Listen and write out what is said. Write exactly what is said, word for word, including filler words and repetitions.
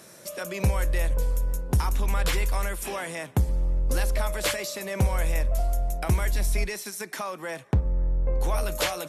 There'll be more dead. I'll put my dick on her forehead. Less conversation and more head. Emergency, this is a code red. Guala, guala,